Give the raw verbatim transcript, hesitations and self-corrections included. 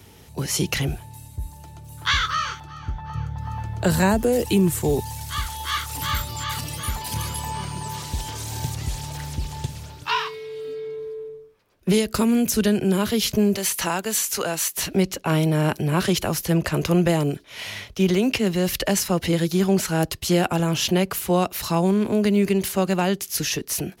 og Sigrim. Rabbe Info. Wir kommen zu den Nachrichten des Tages, zuerst mit einer Nachricht aus dem Kanton Bern. Die Linke wirft S V P-Regierungsrat Pierre Alain Schnegg vor, Frauen ungenügend vor Gewalt zu schützen.